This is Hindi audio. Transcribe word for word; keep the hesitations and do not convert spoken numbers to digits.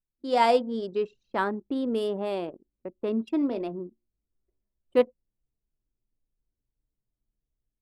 की आएगी जो शांति में है, जो टेंशन में नहीं, जो